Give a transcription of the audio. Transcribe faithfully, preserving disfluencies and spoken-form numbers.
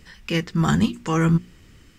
get money, borrow